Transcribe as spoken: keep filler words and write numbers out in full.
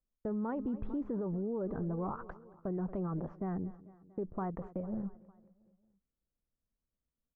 "There might be pieces of wood on the rocks, but nothing on the sands," replied the sailor.